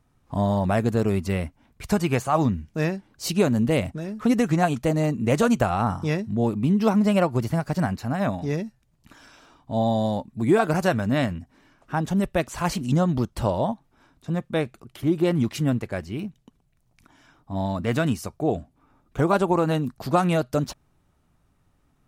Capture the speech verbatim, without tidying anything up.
어, 말 그대로 이제 피 터지게 싸운 네. 시기였는데 네. 흔히들 그냥 이때는 내전이다. 예. 뭐 민주항쟁이라고 굳이 생각하진 않잖아요. 예. 어, 뭐 요약을 하자면은 한 천육백사십이 년부터 천육백 길게는 육십 년대까지 어, 내전이 있었고 결과적으로는 국왕이었던